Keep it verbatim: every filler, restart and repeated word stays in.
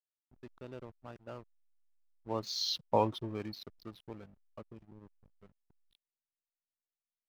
The Color of My Love was also very successful in other European countries.